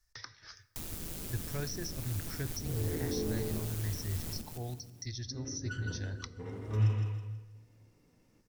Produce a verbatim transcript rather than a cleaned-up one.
The process of encrypting the hash value of a message is called digital signature.